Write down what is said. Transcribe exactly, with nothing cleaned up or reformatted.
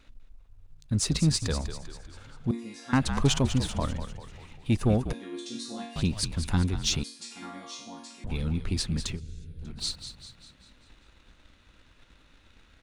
and sitting still, with his hat pushed off his forehead, he thought that it was just like Keith's confounded cheek, the only piece of material.